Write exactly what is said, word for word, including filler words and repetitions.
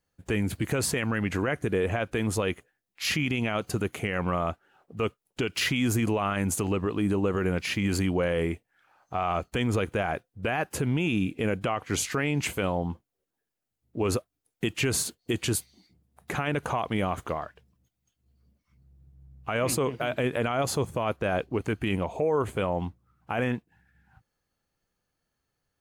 things, because Sam Raimi directed it, it had things like cheating out to the camera, the the cheesy lines deliberately delivered in a cheesy way, uh, things like that. That to me, in a Doctor Strange film, was it just it just kind of caught me off guard. I also I, and I also thought that with it being a horror film, I didn't.